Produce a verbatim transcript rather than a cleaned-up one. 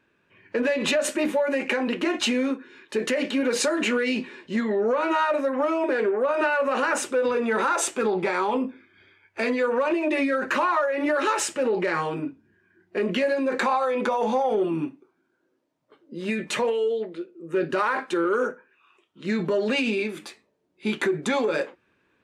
And then just before they come to get you, to take you to surgery, you run out of the room and run out of the hospital in your hospital gown, and you're running to your car in your hospital gown, and get in the car and go home. You told the doctor you believed he could do it.